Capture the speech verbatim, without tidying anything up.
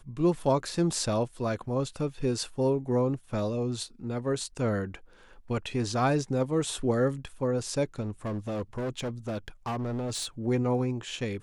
Blue Fox himself, like most of his full-grown fellows, never stirred, but his eyes never swerved for a second from the approach of that ominous, winnowing shape.